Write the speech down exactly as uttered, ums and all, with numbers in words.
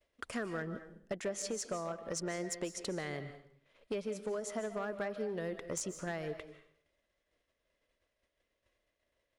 Cameron addressed his God as man speaks to man, yet his voice had a vibrating note as he prayed.